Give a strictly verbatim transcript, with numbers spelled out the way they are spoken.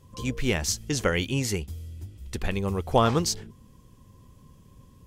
U P S is very easy. Depending on requirements,